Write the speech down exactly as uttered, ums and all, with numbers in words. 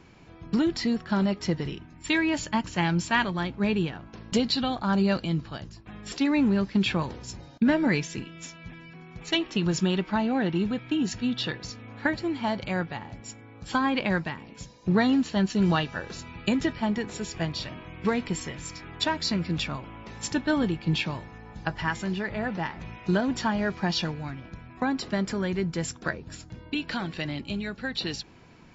Bluetooth connectivity, Sirius X M satellite radio, digital audio input, steering wheel controls, memory seats. Safety was made a priority with these features: curtain head airbags, side airbags, rain sensing wipers, independent suspension, brake assist, traction control, stability control, a passenger airbag, low tire pressure warning, front ventilated disc brakes. Be confident in your purchase.